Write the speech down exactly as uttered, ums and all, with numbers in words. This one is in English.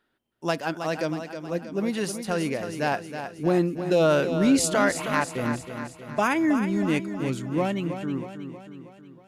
Like I'm like I'm like, I'm, like let me just tell you guys that when the restart happened, Bayern Munich was running through